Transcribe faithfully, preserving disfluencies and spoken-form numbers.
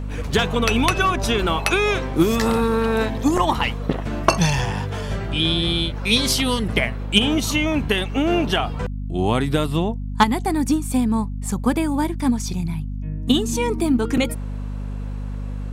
じゃあこの芋焼酎のううーウーロンハイい飲酒運転飲酒運転うんじゃ終わりだぞ。あなたの人生もそこで終わるかもしれない。飲酒運転撲滅